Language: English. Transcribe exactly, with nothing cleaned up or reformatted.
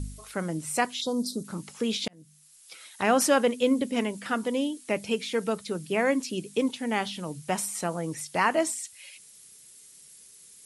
from inception to completion. I also have an independent company that takes your book to a guaranteed international best-selling status.